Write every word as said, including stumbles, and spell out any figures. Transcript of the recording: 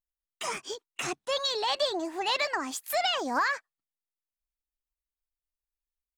か、勝手にレディーに触れるのは失礼よ。